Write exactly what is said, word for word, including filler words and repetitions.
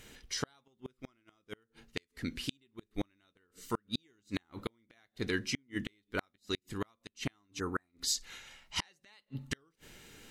traveled with one another. They've competed with one another for years now, going back to their junior days, but obviously throughout the challenger ranks. Has that dearth